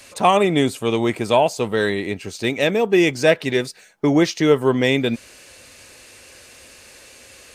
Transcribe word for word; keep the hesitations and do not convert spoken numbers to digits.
Ohtani news for the week is also very interesting. M L B executives who wish to have remained an